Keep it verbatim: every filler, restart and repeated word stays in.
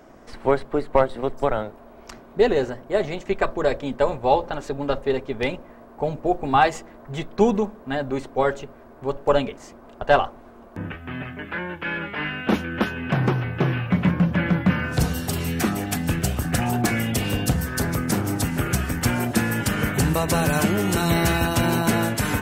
Se fosse pro Esporte de Votuporanga. Beleza, e a gente fica por aqui então, volta na segunda-feira que vem com um pouco mais de tudo, né, do esporte votuporanguense. Até lá! Para una